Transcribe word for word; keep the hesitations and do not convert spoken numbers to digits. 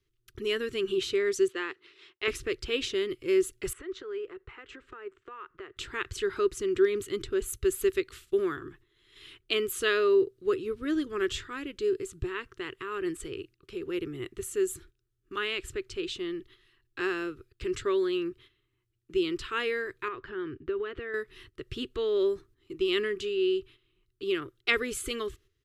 The other thing he shares is that expectation is essentially a petrified thought that traps your hopes and dreams into a specific form. And so what you really want to try to do is back that out and say, okay, wait a minute, this is my expectation of controlling the entire outcome, the weather, the people, the energy, you know, every single